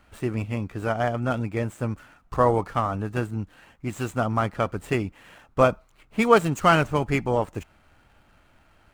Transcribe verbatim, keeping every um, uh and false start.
Stephen King, because I have nothing against him, pro or con. It doesn't. He's just not my cup of tea. But he wasn't trying to throw people off the